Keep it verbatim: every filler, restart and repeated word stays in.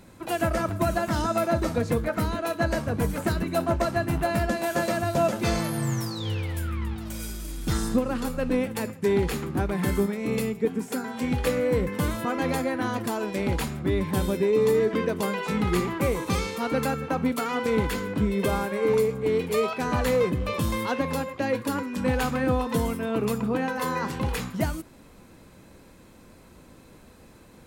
ස්වරහතනේ ඇත්තේ හැම හැඟුමේ ගතු සංගීතේ පණගගෙන කල්නේ මේ හැමදේ විඳ පංචීවේ හදටත් අපි මාමේ කීවානේ ඒ ඒ කාලේ අද කට්ටයි කන්නේ ළමයෝ මොන රුන් හොයලා